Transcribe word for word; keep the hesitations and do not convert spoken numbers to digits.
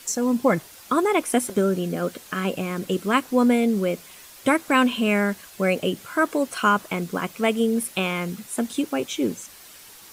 So important. On that accessibility note, I am a black woman with dark brown hair, wearing a purple top and black leggings and some cute white shoes.